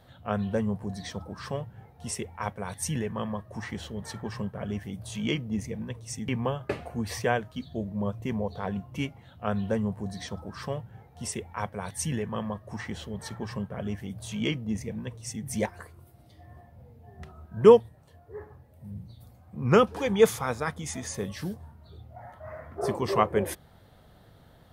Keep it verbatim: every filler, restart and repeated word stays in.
en dans une production cochon qui s'est aplati les mamans coucher son petit cochon par lever du deuxième qui c'est élément crucial qui augmente mortalité en dans une production cochon qui s'est aplati les mamans coucher son petit cochon par lever du deuxième qui c'est diarrhée. Donc dans première phase qui c'est sept jours, c'est cochon à peine